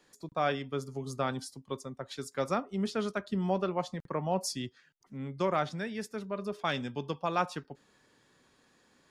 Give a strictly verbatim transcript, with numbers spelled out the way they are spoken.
Tutaj bez dwóch zdań w stu procentach się zgadzam i myślę, że taki model właśnie promocji doraźnej jest też bardzo fajny, bo dopalacie po